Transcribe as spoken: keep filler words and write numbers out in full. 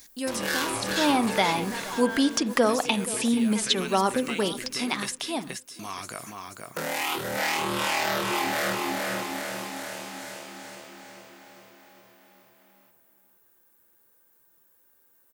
Your best plan then will be to go and see Mister Robert Waite and ask him. Margot. Margot.